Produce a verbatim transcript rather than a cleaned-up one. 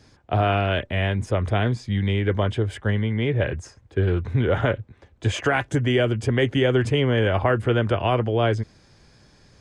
Uh, and sometimes you need a bunch of screaming meatheads to uh, distract the other, to make the other team uh, hard for them to audibilize.